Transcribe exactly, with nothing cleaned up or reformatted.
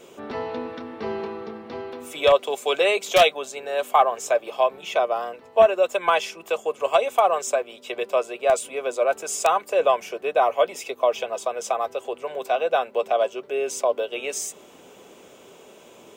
فیات و فولکس جایگزین فرانسوی ها می شوند. واردات مشروط خودروهای فرانسوی که به تازگی از سوی وزارت سمت اعلام شده در حالی است که کارشناسان صنعت خودرو معتقدند با توجه به سابقه س...